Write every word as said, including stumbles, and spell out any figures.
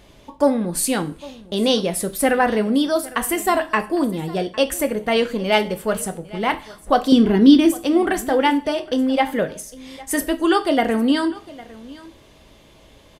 Conmoción. En ella se observa reunidos a César Acuña y al exsecretario general de Fuerza Popular, Joaquín Ramírez, en un restaurante en Miraflores. Se especuló que la reunión